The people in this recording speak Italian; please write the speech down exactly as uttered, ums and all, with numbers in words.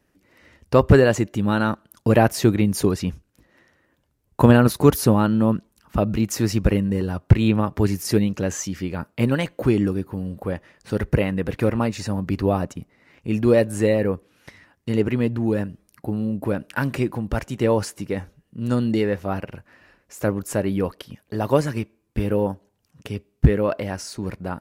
Top della settimana, Orazio Grinzosi. Come l'anno scorso anno, Fabrizio si prende la prima posizione in classifica e non è quello che comunque sorprende, perché ormai ci siamo abituati. Il due a zero nelle prime due, comunque anche con partite ostiche, non deve far strabuzzare gli occhi. La cosa che però, che però è assurda